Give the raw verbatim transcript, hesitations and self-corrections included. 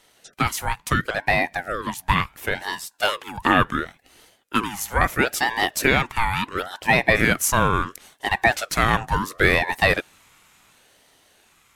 That's right, taking a man that goes back for his W album. And he's referencing that time period when the drummer hit song, and I bet the time goes by without it.